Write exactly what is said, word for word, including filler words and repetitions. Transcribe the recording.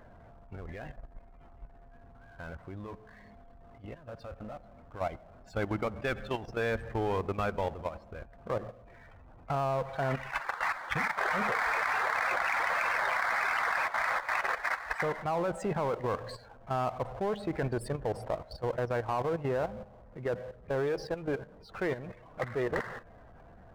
There we go. And if we look, yeah, that's opened up. Great. So we've got DevTools there for the mobile device there. Right. Uh, and okay. So now let's see how it works. Uh, of course, you can do simple stuff. So as I hover here, I get areas in the screen updated.